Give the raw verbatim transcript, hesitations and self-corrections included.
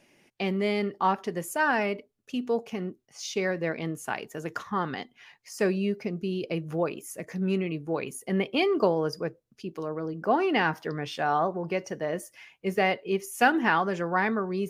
And then off to the side, people can share their insights as a comment. So you can be a voice, a community voice. And the end goal is what people are really going after, Michelle, we'll get to this, is that if somehow there's a rhyme or reason